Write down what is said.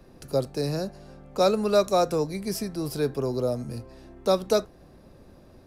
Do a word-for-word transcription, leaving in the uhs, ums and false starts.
करते हैं। कल मुलाकात होगी किसी दूसरे प्रोग्राम में, तब तक